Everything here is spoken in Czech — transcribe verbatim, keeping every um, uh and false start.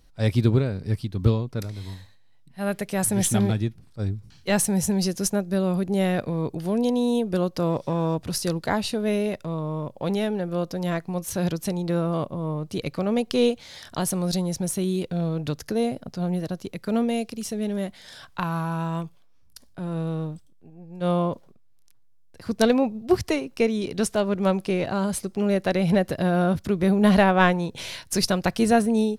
A jaký to bude? Jaký to bylo teda? Nebo... Hele, tak já si myslím, nadit, já si myslím, že to snad bylo hodně uh, uvolněný, bylo to o prostě Lukášovi, o, o něm, nebylo to nějak moc hrocený do té ekonomiky, ale samozřejmě jsme se jí uh, dotkli, a to hlavně teda té ekonomie, který se věnuje. A uh, no, chutnali mu buchty, který dostal od mamky a slupnul je tady hned uh, v průběhu nahrávání, což tam taky zazní.